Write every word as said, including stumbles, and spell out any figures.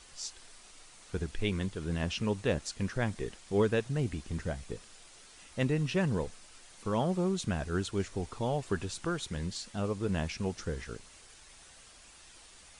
for the payment of the national debts contracted or that may be contracted, and in general for all those matters which will call for disbursements out of the national treasury.